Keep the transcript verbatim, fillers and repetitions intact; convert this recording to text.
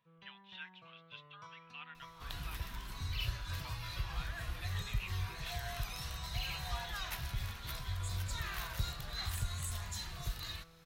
Guilt six was disturbing on a number of